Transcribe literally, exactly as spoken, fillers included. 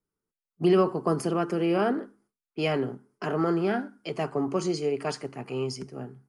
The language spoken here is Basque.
Bilboko Kontserbatorioan piano, harmonia eta konposizio ikasketak egin zituen.